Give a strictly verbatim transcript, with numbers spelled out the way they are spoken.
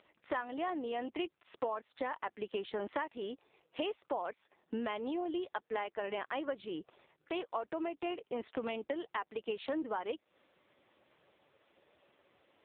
चांगल्या नियंत्रित स्पॉट्सच्या ॲप्लिकेशनसाठी हे स्पॉट्स मॅन्युअली अप्लाय करण्याऐवजी ते ऑटोमेटेड इन्स्ट्रुमेंटल ॲप्लिकेशनद्वारे